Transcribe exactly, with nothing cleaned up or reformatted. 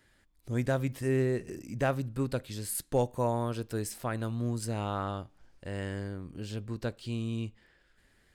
No i Dawid, yy, i Dawid był taki, że spoko, że to jest fajna muza, yy, że był taki...